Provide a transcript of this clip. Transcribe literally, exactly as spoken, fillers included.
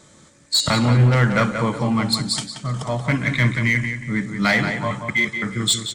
Salmonella dub performances are often accompanied with live or pre-produced